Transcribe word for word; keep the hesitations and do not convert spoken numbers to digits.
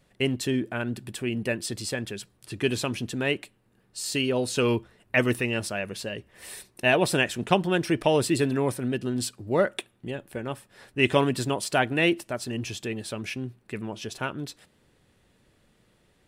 into and between dense city centres. It's a good assumption to make. See also everything else I ever say. Uh, what's the next one? Complementary policies in the North and Midlands work. Yeah, fair enough. The economy does not stagnate. That's an interesting assumption, given what's just happened.